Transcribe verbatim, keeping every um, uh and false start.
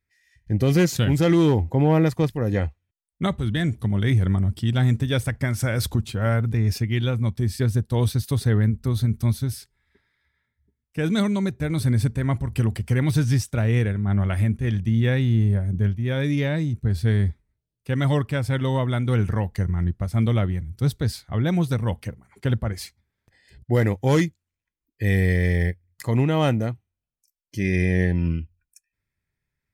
Entonces, sí. Un saludo. ¿Cómo van las cosas por allá? No, pues bien, como le dije, hermano, aquí la gente ya está cansada de escuchar, de seguir las noticias de todos estos eventos, entonces, que es mejor no meternos en ese tema porque lo que queremos es distraer, hermano, a la gente del día y del día a día y pues, eh, qué mejor que hacerlo hablando del rock, hermano, y pasándola bien. Entonces, pues, hablemos de rock, hermano. ¿Qué le parece? Bueno, hoy, eh, con una banda que...